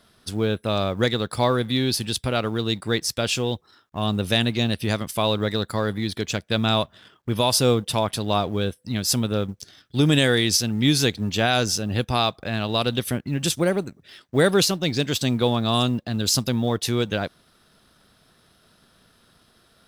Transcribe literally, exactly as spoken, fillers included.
with uh, Regular Car Reviews, who just put out a really great special on the Vanagon. If you haven't followed Regular Car Reviews, go check them out. We've also talked a lot with, you know, some of the luminaries in music and jazz and hip hop and a lot of different, you know, just whatever, the, wherever something's interesting going on and there's something more to it that I